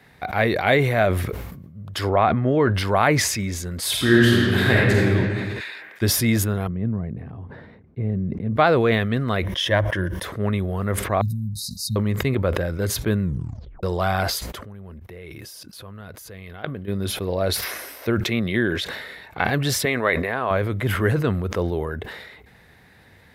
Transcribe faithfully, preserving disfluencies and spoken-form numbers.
I I have dry more dry seasons spiritually than I do the season I'm in right now. And and by the way, I'm in like chapter twenty-one of Proverbs. So I mean, think about that. That's been the last twenty-one days. So I'm not saying I've been doing this for the last thirteen years. I'm just saying right now I have a good rhythm with the Lord.